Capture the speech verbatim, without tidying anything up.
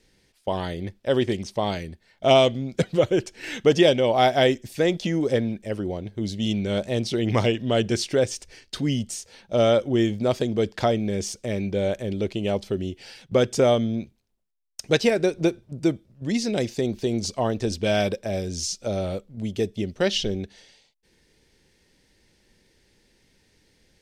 fine. Everything's fine. Um, but but yeah, no, I, I thank you and everyone who's been uh, answering my my distressed tweets uh, with nothing but kindness and uh, and looking out for me. But um, but yeah, the the the reason I think things aren't as bad as uh, we get the impression